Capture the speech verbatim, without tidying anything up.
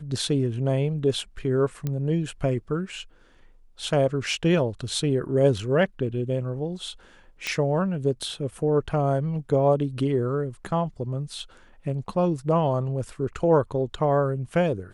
to see his name disappear from the newspapers. Sadder still to see it resurrected at intervals, shorn of its aforetime gaudy gear of compliments and clothed on with rhetorical tar and feathers.